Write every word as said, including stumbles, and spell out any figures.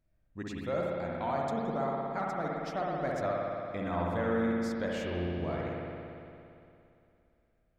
Richie Firth and I talk about how to make travel better in our very special way.